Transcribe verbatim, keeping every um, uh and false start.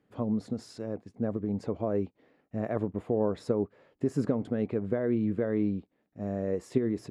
homelessness. Uh, it's never been so high uh, ever before. So this is going to make a very, very uh, serious